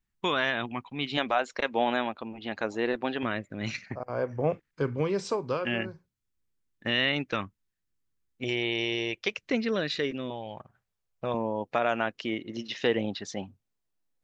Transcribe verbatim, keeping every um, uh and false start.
Pô, é, uma comidinha básica é bom, né? Uma comidinha caseira é bom demais também. Ah, é bom, é bom e é saudável, É, né? é, então. E o que que tem de lanche aí no, no Paraná que, de diferente, assim?